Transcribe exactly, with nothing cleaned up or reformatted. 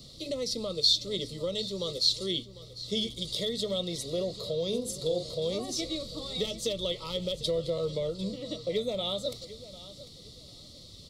recognize him on the street. If you run into him on the street, he, he carries around these little coins, gold coins. I'll give you a coin. That said, like, I met George R. R. Martin. Like, isn't that awesome?